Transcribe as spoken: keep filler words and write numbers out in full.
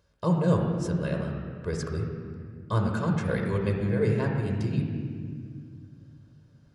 Oh no, said Layla, briskly. On the contrary, it would make me very happy indeed.